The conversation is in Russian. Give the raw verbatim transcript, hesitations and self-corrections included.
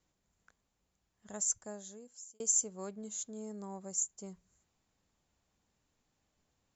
расскажи все сегодняшние новости